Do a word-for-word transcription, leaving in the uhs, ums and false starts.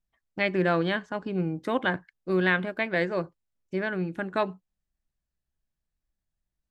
ngay từ đầu nhá, sau khi mình chốt là ừ làm theo cách đấy rồi thì bắt đầu mình phân công.